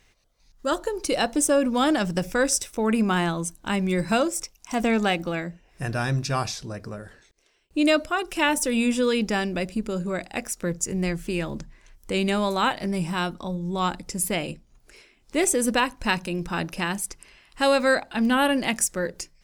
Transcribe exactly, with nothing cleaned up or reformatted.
Welcome to episode one of The First forty miles. I'm your host, Heather Legler. And I'm Josh Legler. You know, podcasts are usually done by people who are experts in their field. They know a lot and they have a lot to say. This is a backpacking podcast. However, I'm not an expert.